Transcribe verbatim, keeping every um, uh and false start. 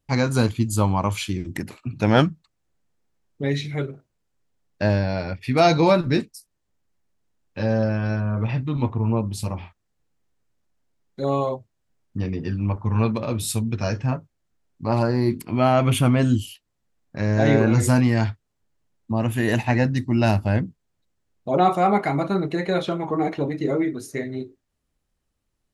حاجات زي البيتزا وما اعرفش ايه وكده. تمام. ماشي حلو. آه في بقى جوه البيت، آه بحب المكرونات بصراحة. اه. يعني المكرونات بقى بالصوص بتاعتها، بقى إيه، بقى بشاميل، آه ايوه ايوه. لازانيا، ما اعرف ايه الحاجات دي كلها، فاهم. هو انا فاهمك عامه إن كده كده عشان المكرونه اكله بيتي قوي، بس يعني